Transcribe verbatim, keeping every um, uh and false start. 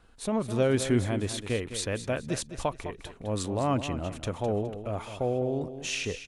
Some of those who had escaped said that this pocket was large enough to hold a whole ship.